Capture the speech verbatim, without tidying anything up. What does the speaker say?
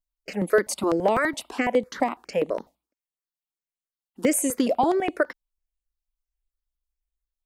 converts to a large padded trap table. This is the only